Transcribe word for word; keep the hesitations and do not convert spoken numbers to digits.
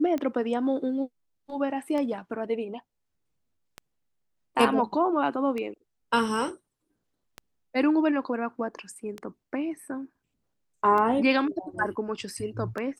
metro, pedíamos un Uber hacia allá, pero adivina, estábamos cómodas, todo bien. Ajá. Pero un Uber nos cobraba cuatrocientos pesos. Ay, llegamos a pagar como ochocientos pesos.